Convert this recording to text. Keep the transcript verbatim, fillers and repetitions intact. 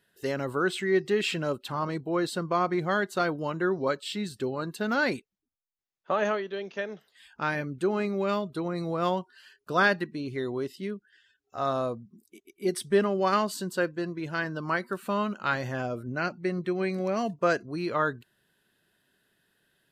The anniversary edition of Tommy Boyce and Bobby Hearts. I wonder what she's doing tonight. Hi, how are you doing, Ken? I am doing well, doing well. Glad to be here with you. Uh, it's been a while since I've been behind the microphone. I have not been doing well, but we are